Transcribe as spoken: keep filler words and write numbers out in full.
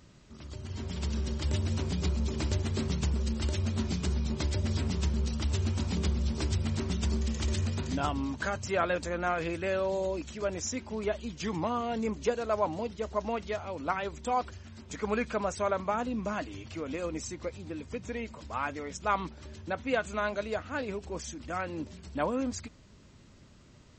Naam, kati ya leo tunayo hii leo ikiwa ni siku ya Ijumaa, ni mjadala wa moja kwa moja au live talk, tukimulika masuala mbalimbali, ikiwa leo ni siku ya Eid al-Fitr kwa baadhi ya Waislamu, na pia tunaangalia hali huko Sudan. Na wewe msiki